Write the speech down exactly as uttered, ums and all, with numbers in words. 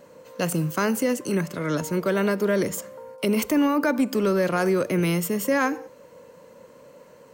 las infancias y nuestra relación con la naturaleza. En este nuevo capítulo de Radio M S C A